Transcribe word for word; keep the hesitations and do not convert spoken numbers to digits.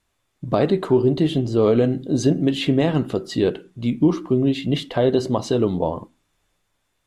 Beide korinthischen Säulen sind mit Chimären verziert, die ursprünglich nicht Teil des Macellum waren.